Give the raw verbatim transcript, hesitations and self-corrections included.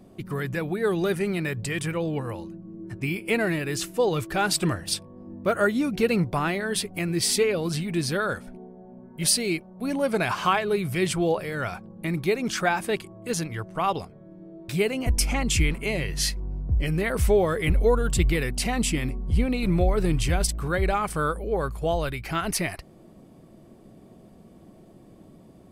secret that we are living in a digital world. The internet is full of customers. But are you getting buyers and the sales you deserve? You see, we live in a highly visual era, and getting traffic isn't your problem. Getting attention is. And therefore, in order to get attention, you need more than just great offer or quality content.